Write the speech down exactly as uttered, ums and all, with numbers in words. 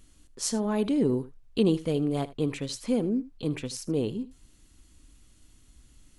So I do. Anything that interests him interests me.